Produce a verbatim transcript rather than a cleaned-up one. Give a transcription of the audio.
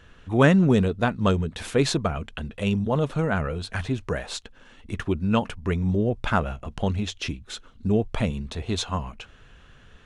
Gwen Wynne at that moment to face about and aim one of her arrows at his breast. It would not bring more pallor upon his cheeks, nor pain to his heart.